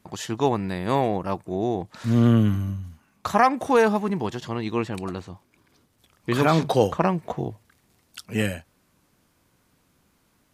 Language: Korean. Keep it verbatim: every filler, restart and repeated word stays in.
즐거웠네요. 라고. 음. 카랑코의 화분이 뭐죠? 저는 이걸 잘 몰라서. 카랑코. 카랑코. 예.